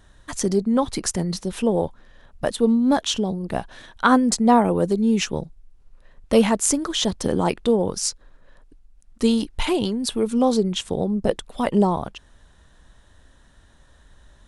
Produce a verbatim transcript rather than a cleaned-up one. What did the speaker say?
The ladder did not extend to the floor, but were much longer and narrower than usual. They had single shutter-like doors. The panes were of lozenge form, but quite large.